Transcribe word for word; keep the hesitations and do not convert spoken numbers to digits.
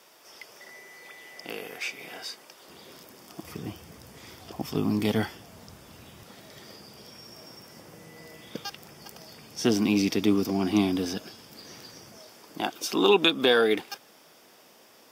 There she is. Hopefully, hopefully we can get her. This isn't easy to do with one hand, is it? Yeah, it's a little bit buried.